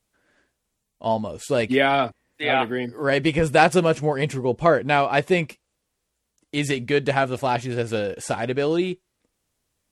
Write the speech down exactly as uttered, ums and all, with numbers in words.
Almost like, yeah, yeah, I would agree. Right. Because that's a much more integral part. Now, I think, is it good to have the flashes as a side ability?